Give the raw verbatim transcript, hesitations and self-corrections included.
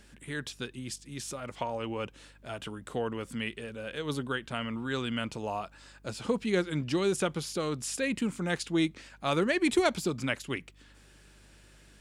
here to the east east side of Hollywood uh, to record with me. It uh, it was a great time and really meant a lot. Uh, so hope you guys enjoy this episode. Stay tuned for next week. Uh, there may be two episodes next week.